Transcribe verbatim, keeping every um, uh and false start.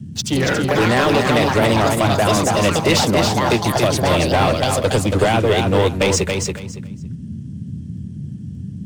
We're now looking at draining our fund balance an additional fifty plus million dollars because we'd rather ignore basic